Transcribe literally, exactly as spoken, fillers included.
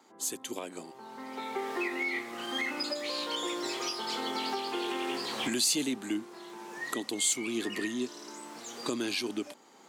cet ouragan. Le ciel est bleu quand ton sourire brille comme un jour de